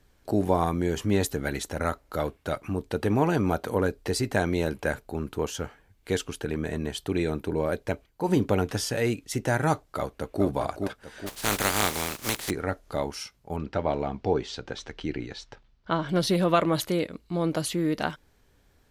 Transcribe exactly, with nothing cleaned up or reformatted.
kuvaa myös miesten välistä rakkautta, mutta te molemmat olette sitä mieltä, kun tuossa keskustelimme ennen studion tuloa, että kovin paljon tässä ei sitä rakkautta kuvata. Sandra Haagon, miksi rakkaus on tavallaan poissa tästä kirjasta? Ah, no siihen on varmasti monta syytä.